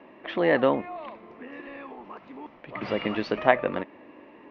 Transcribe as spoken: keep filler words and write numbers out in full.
Actually, I don't. Because I can just attack them. And